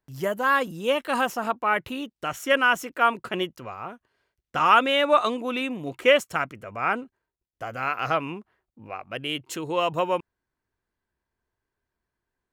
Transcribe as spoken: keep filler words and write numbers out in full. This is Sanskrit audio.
यदा एकः सहपाठी तस्य नासिकां खनित्वा तामेव अङ्गुलीं मुखे स्थापितवान् तदा अहं वमनेच्छुः अभवम्।